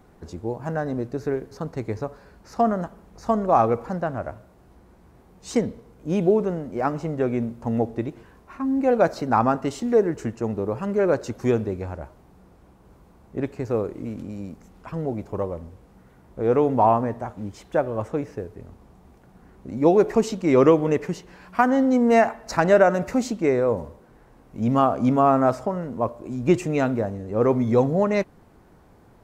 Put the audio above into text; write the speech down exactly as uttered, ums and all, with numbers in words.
가지고 하나님의 뜻을 선택해서 선은, 선과 악을 판단하라. 신, 이 모든 양심적인 덕목들이 한결같이 남한테 신뢰를 줄 정도로 한결같이 구현되게 하라. 이렇게 해서 이, 이 항목이 돌아갑니다. 여러분 마음에 딱 이 십자가가 서 있어야 돼요. 요게 표식이에요. 여러분의 표식. 하느님의 자녀라는 표식이에요. 이마, 이마나 손, 막 이게 중요한 게 아니에요. 여러분 영혼의